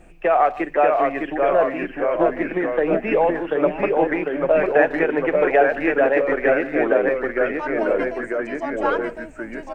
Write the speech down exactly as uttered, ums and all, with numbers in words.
क्या आखिरकार ये सूचना वो कितनी सही थी और उस नंबर को भी ट्रैक करने के प्रयास किए जा रहे हैं।